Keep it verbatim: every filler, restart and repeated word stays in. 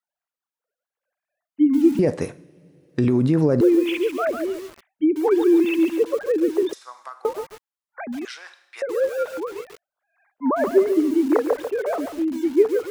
Идентификеты. Люди, владеющие магией и пользующиеся покровительством богов. Они же